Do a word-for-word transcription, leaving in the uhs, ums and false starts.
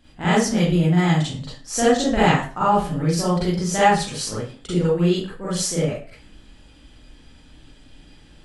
As may be imagined, such a bath often resulted disastrously to the weak or sick.